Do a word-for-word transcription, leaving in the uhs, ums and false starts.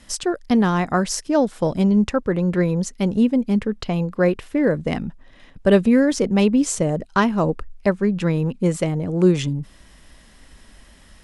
Esther and I are skillful in interpreting dreams and even entertain great fear of them. But of yours it may be said, I hope, every dream is an illusion.